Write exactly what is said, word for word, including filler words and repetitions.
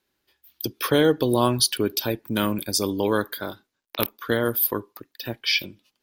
The prayer belongs to a type known as a lorica, a prayer for protection.